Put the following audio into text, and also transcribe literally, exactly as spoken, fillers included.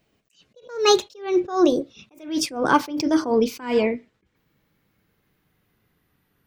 People make puran poli as a ritual offering to the holy fire.